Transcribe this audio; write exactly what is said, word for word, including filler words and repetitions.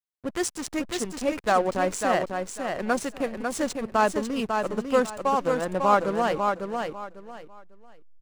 With this distinction take thou what I said, and thus it can consist with thy belief of the first Father and of our delight.